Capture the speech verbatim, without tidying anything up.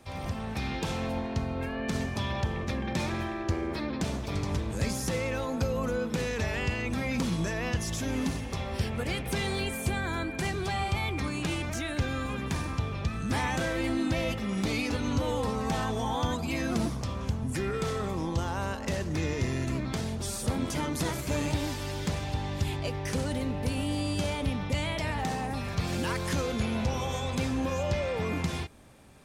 They say don't go to bed angry, that's true, but it's really something when we do. The madder you make me, the more I want you. Girl, I admit, sometimes I think it couldn't be any better, and I couldn't want you more.